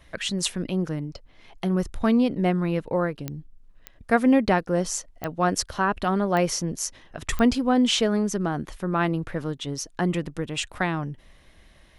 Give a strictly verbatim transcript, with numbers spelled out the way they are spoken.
instructions from England, and with poignant memory of Oregon. Governor Douglas at once clapped on a license of twenty-one shillings a month for mining privileges under the British Crown.